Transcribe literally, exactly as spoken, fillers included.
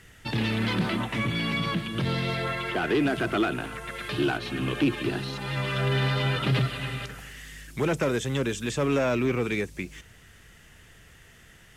Cadena Catalana. Las noticias. Buenas tardes, señores. Les habla Luis Rodríguez Pi.